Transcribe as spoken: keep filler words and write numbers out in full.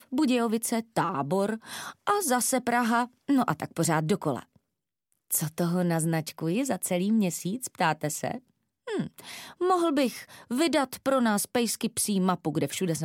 Budějovice, Tábor a zase Praha, no a tak pořád dokola. Co toho naznačkuji za celý měsíc, ptáte se? Hm, mohl bych vydat pro nás pejsky psí mapu, kde všude jsem